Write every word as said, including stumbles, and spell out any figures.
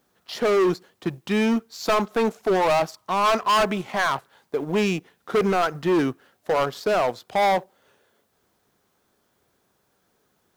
chose to do something for us on our behalf that we could not do for ourselves. Paul